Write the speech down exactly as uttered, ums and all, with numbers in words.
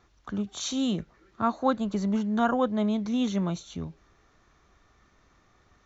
включи охотники за международной недвижимостью